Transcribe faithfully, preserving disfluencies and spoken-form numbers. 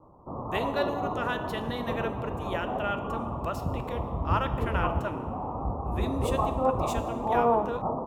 बेङ्गलूरुतः चेन्नैनगरं प्रति यात्रार्थं बस् टिकेट् आरक्षणार्थं विंशतिप्रतिशतं यावत्